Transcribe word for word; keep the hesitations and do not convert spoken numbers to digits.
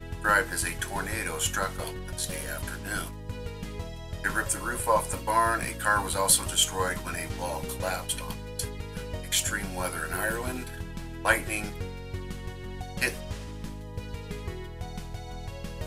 described as a tornado struck on Wednesday afternoon. It ripped the roof off the barn. A car was also destroyed when a wall collapsed on it. Extreme weather in Ireland. Lightning hit